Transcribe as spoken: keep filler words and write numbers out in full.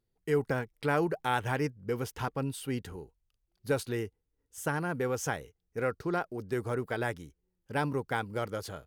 एउटा क्लाउड आधारित व्यवस्थापन सुइट हो जसले साना व्यवसाय र ठुला उद्योगहरूका लागि राम्रो काम गर्दछ।